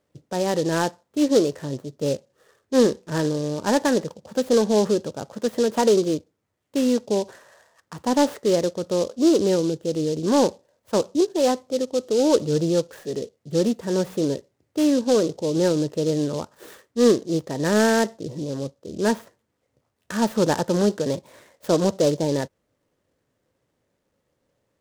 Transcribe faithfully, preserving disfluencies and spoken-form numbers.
いっぱいあるなっていうふうに感じて、うん、あの、改めてこう今年の抱負とか今年のチャレンジっていうこう、新しくやることに目を向けるよりも、そう、今やってることをより良くする、より楽しむっていう方にこう目を向けれるのは、うん、いいかなっていうふうに思っています。ああ、そうだ、あともう一個ね、そう、もっとやりたいな。